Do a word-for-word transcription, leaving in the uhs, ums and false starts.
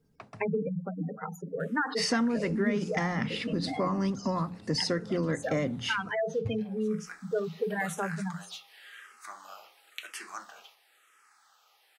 I think important across the board, not just some of the gray ash was falling off the circular so, edge. Um, I also think we both given ourselves enough from uh, a two hundred.